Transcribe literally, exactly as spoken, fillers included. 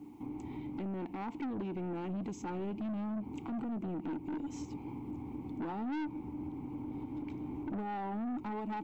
And then after leaving that, he decided, you know, I'm going to be an atheist. Well, well, I would have